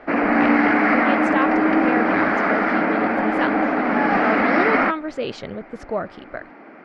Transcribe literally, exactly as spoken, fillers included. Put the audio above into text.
I had stopped at the fairgrounds for a few minutes myself, and held a little conversation with the scorekeeper.